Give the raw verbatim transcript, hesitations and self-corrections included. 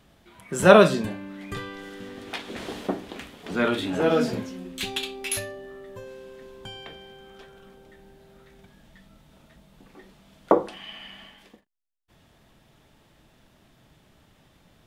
Za rodziny. Za rodzinę. Za rodzinę.